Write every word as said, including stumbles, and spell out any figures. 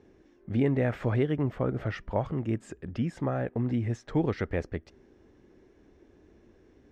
Wie in der vorherigen Folge versprochen, geht es diesmal um die historische Perspektive.